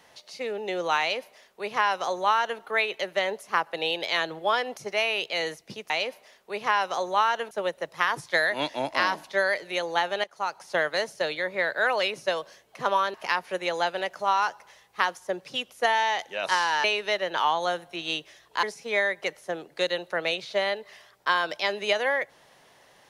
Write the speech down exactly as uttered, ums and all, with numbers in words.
to New Life. We have a lot of great events happening, and one today is Pizza Life. We have a lot of so with the pastor Mm-mm-mm. after the eleven o'clock service. So you're here early, so come on after the eleven o'clock. Have some pizza. Yes. Uh, David and all of the others here get some good information. Um, and the other